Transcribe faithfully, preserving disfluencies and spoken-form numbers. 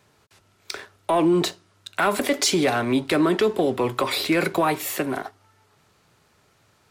Ond a fyddet ti am i gymaint o bobl golli'r gwaith yna?